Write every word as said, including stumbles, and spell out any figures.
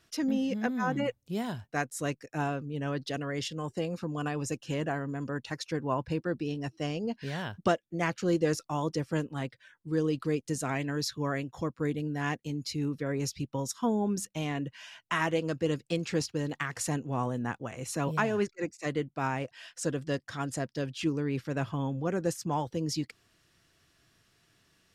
to me mm-hmm. about it. Yeah. That's like, um, you know, a generational thing from when I was a kid. I remember textured wallpaper being a thing. Yeah. But naturally, there's all different, like, really great designers who are incorporating that into various people's homes and adding a bit of interest with an accent wall in that way. So yeah. I always get excited by sort of the concept of jewelry for the home. What are the small things you can